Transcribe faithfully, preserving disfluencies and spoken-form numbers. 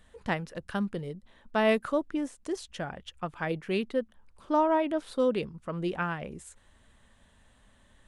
sometimes accompanied by a copious discharge of hydrated chloride of sodium from the eyes.